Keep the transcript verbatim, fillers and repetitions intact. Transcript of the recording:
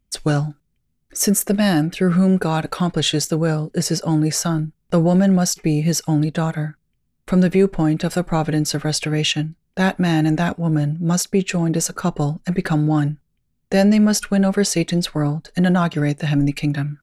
God's will. Since the man through whom God accomplishes the will is his only son, the woman must be his only daughter. From the viewpoint of the providence of restoration, that man and that woman must be joined as a couple and become one. Then they must win over Satan's world and inaugurate the heavenly kingdom.